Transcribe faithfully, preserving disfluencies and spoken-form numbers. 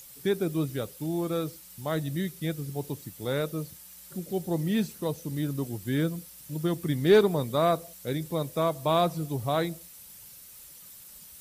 setenta e duas viaturas, mais de mil e quinhentas motocicletas. Um compromisso que eu assumi no meu governo, no meu primeiro mandato, era implantar bases do raio